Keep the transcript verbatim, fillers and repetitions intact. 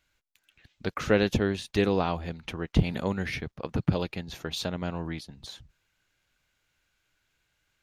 The creditors did allow him to retain ownership of the Pelicans for sentimental reasons.